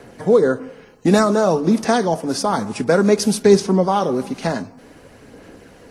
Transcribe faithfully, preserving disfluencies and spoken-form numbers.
Hoyer, you now know, leave tag off on the side, but you better make some space for Movado if you can.